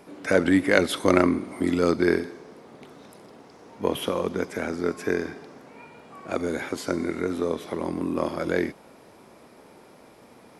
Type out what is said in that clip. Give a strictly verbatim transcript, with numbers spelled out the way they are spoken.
تبریک عرض کنم میلاد با سعادت حضرت ابوالحسن رضا سلام الله علیه.